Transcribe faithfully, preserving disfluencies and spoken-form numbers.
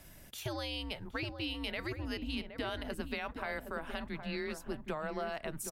killing and raping and everything that he had done as a vampire for a hundred years with Darla and